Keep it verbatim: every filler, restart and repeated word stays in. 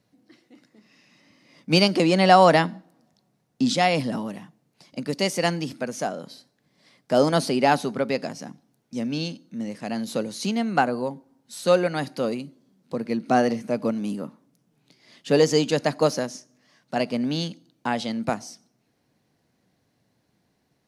Miren que viene la hora, y ya es la hora, en que ustedes serán dispersados. Cada uno se irá a su propia casa, y a mí me dejarán solo. Sin embargo, solo no estoy, porque el Padre está conmigo. Yo les he dicho estas cosas para que en mí hallen paz.